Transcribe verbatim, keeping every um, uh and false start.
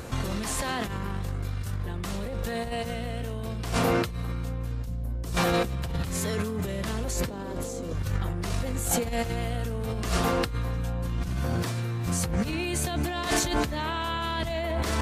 Come sarà l'amore vero se ruberà lo spazio a un pensiero? Se mi saprà accettare